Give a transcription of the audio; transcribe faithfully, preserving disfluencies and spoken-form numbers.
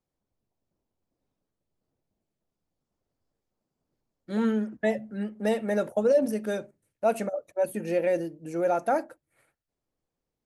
Hmm, mais, hmm, mais, mais le problème, c'est que là, tu m'as tu m'as suggéré de de jouer l'attaque.